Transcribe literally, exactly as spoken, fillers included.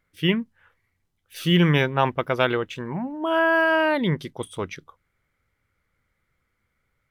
фильм. В фильме нам показали очень маленький кусочек